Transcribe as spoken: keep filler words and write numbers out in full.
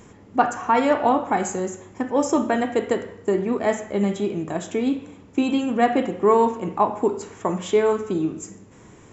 But higher oil prices have also benefited the U S energy industry, feeding rapid growth in output from shale fields.